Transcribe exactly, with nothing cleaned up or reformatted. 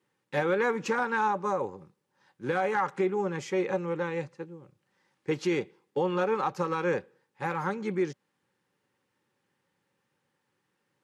Evelev kâne âbâuhum lâ ya'kilûne şey'en ve lâ yehtedûn. Peki onların ataları herhangi bir